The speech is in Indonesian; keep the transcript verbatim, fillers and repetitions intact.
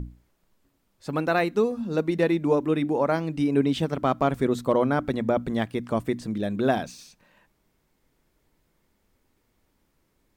Sementara itu, lebih dari dua puluh ribu orang di Indonesia terpapar virus corona penyebab penyakit covid sembilan belas.